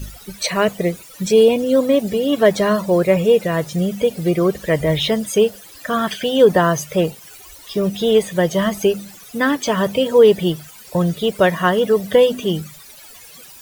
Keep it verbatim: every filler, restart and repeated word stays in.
छात्र जे N you में बेवजह हो रहे राजनीतिक विरोध प्रदर्शन से काफी उदास थे, क्योंकि इस वजह से ना चाहते हुए भी उनकी पढ़ाई रुक गई थी।